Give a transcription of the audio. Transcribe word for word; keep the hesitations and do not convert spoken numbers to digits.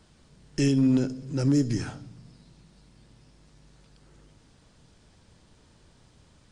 In Namibia,